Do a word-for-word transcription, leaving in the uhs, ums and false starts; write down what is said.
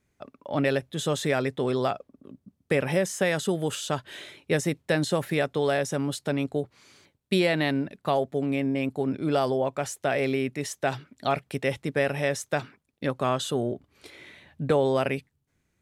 on eletty sosiaalituilla perheessä ja suvussa. Ja sitten Sofia tulee semmoista niin kuin pienen kaupungin niin kuin yläluokasta, eliitistä, arkkitehtiperheestä, joka asuu dollari